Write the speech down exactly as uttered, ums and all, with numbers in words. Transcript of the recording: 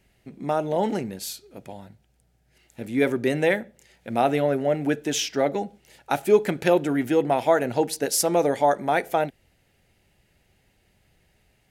my loneliness upon. Have you ever been there? Am I the only one with this struggle? I feel compelled to reveal my heart in hopes that some other heart might find